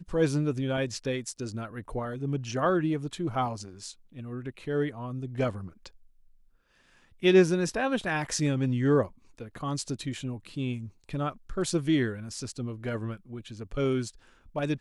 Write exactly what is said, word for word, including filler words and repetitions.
The President of the United States does not require the majority of the two houses in order to carry on the government. It is an established axiom in Europe that a constitutional king cannot persevere in a system of government which is opposed by the